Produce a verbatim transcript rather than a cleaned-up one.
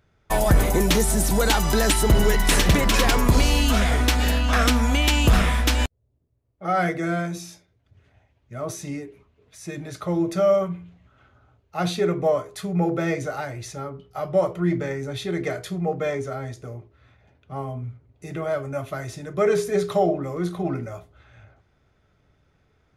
And this is what I bless them with. Bitch, I'm me. I'm me. Alright, guys. Y'all see it. Sit in this cold tub. I should have bought two more bags of ice. I, I bought three bags. I should have got two more bags of ice, though. Um, it don't have enough ice in it. But it's, it's cold, though. It's cool enough.